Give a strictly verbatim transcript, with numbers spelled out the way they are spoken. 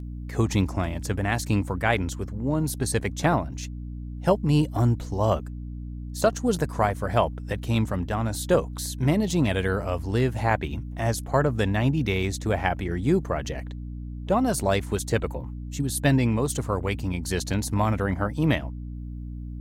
Coaching clients have been asking for guidance with one specific challenge: help me unplug. Such was the cry for help that came from Donna Stokes, managing editor of Live Happy, as part of the ninety days to a Happier You project. Donna's life was typical. She was spending most of her waking existence monitoring her email.